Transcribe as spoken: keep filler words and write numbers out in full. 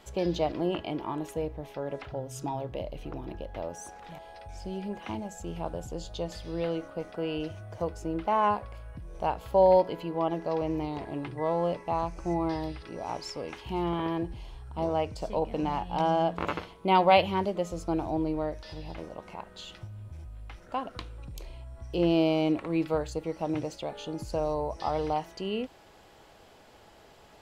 Skin gently, and honestly I prefer to pull a smaller bit if you want to get those. Yeah. So you can kind of see how this is just really quickly coaxing back that fold. If you want to go in there and roll it back more, you absolutely can. I like to open that up. Now right-handed, this is going to only work, we have a little catch. Got it. In reverse if you're coming this direction. So our lefty,